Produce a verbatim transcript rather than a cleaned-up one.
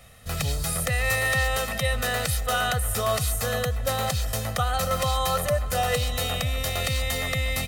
Bu sevgimiz fasosida parvoz etaylik.